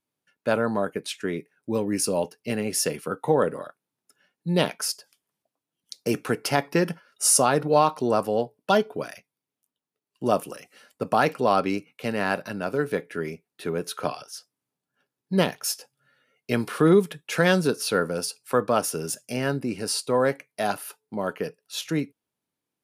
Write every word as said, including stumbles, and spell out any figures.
Better Market Street will result in a safer corridor. Next, a protected sidewalk-level bikeway. Lovely. The bike lobby can add another victory to its cause. Next, improved transit service for buses and the historic F Market Street.